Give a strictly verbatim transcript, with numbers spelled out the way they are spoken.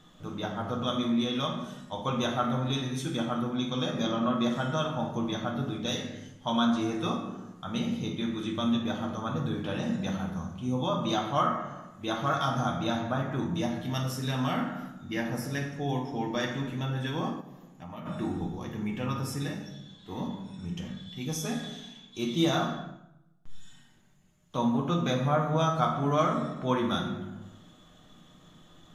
তো ব্যাসাৰ্ধটো আমি উলিয়াই লম অকল ব্যাসাৰ্ধ বুলি লিখিছো ব্যাসাৰ্ধ বুলি ক'লে বেলনৰ ব্যাসাৰ্ধ আৰু শংকুৰ ব্যাসাৰ্ধ দুইটাই সমান যেহেতু আমি হেতু বুজি পাম যে ব্যাসাৰ্ধ মানে দুইটাৰে ব্যাসাৰ্ধ কি হ'ব ব্যাসৰ ব্যাসৰ আধা ব্যাস বাই দুই ব্যাস কিমান আছিল আমাৰ ব্যাস আছিল চাৰি চাৰি বাই দুই কিমান হৈ যাব আমাৰ দুই হ'ব এটো মিটাৰত আছিল তো মিটাৰ ঠিক আছে এতিয়া তম্বুটোত ব্যৱহাৰ হোৱা কাপোৰৰ পৰিমাণ